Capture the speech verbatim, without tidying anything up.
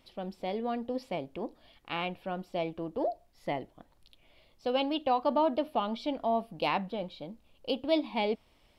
from cell one to cell two and from cell two to cell one. So when we talk about the function of gap junction, it will help